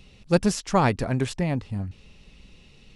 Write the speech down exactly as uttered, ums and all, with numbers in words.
Let us try to understand him.